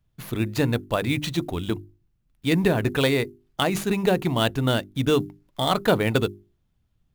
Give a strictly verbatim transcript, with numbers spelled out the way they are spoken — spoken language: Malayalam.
ഫ്രിഡ്ജ് എന്നെ പരീക്ഷിച്ചു കൊല്ലും. എന്റെ അടുക്കളയെ ഐസ് റിങ്കാക്കി മാറ്റുന്ന ഇത് ആർക്കാ വേണ്ടത്?